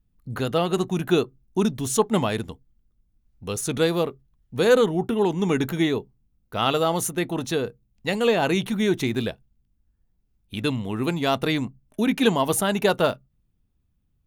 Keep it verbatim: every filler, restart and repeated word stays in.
ഗതാഗതക്കുരുക്ക് ഒരു ദുഃസ്വപ്നമായിരുന്നു. Bus driver വേറെ റൂട്ടുകളൊന്നും എടുക്കുകയോ കാലതാമസത്തെക്കുറിച്ച് ഞങ്ങളെ അറിയിക്കുകയോ ചെയ്തില്ല. ഇത് മുഴുവൻ യാത്രയും ഒരിക്കലും അവസാനിക്കാത്ത